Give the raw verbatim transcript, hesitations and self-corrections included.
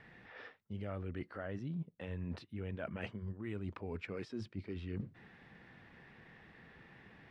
you go a little bit crazy and you end up making really poor choices because you